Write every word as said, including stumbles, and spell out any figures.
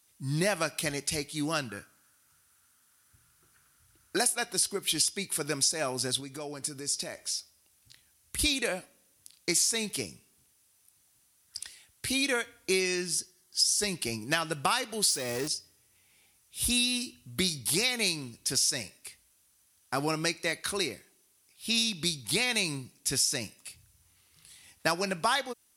never can it take you under. Let's let the scriptures speak for themselves as we go into this text. Peter is sinking. Peter is sinking. Now, the Bible says he beginning to sink. I want to make that clear. He beginning to sink. Now, when the Bible